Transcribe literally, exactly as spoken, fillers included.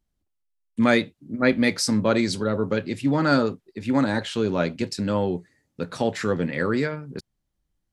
might might make some buddies or whatever. But if you want to if you want to actually like get to know the culture of an area,